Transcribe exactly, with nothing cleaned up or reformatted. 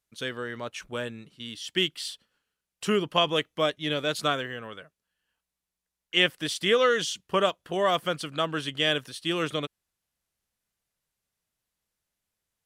say very much when he speaks to the public, but, you know, that's neither here nor there. If the Steelers put up poor offensive numbers again, if the Steelers don't